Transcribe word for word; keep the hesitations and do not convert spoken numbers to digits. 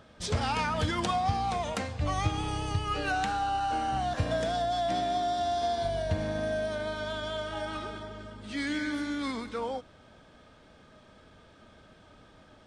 Tell you all, oh Lord, you don't